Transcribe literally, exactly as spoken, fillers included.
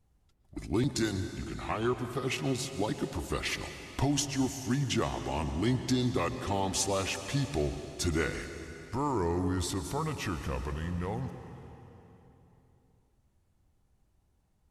With LinkedIn, you can hire professionals like a professional. Post your free job on linkedin dot com slash people today. Burrow is a furniture company known